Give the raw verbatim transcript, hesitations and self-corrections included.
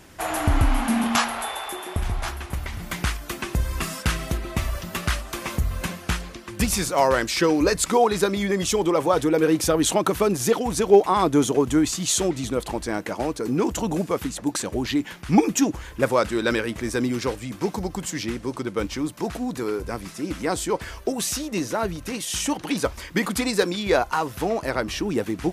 This is R M Show. Let's go, les amis. Une émission de la Voix de l'Amérique, service francophone zéro zéro un deux zéro deux six un neuf trente et un quarante. Notre groupe Facebook, c'est Roger Muntu. La Voix de l'Amérique, les amis. Aujourd'hui, beaucoup, beaucoup de sujets, beaucoup de bonnes choses, beaucoup de, d'invités, et bien sûr, aussi des invités surprises. Mais écoutez, les amis, avant R M Show, il y avait beaucoup